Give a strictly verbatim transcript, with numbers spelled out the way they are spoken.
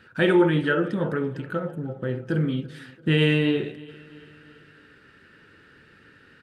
Jairo, bueno, y ya la última preguntita, como para ir terminando.